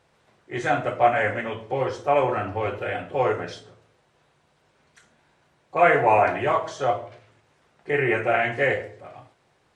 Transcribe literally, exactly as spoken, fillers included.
Isäntä panee minut pois taloudenhoitajan toimesta. Kaivaa en jaksa, kerjätä en kehtaa.